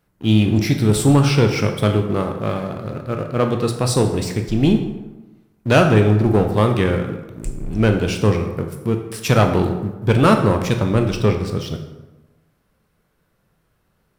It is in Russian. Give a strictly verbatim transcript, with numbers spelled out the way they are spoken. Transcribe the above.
И учитывая сумасшедшую абсолютно э, работоспособность Хакими, да, да и на другом фланге Мендеш тоже. Вот вчера был Бернат, но вообще там Мендеш тоже достаточно